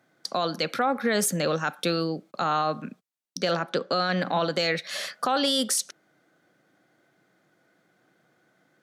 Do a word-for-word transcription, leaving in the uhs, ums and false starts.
all their progress, and they will have to um, they'll have to earn all of their colleagues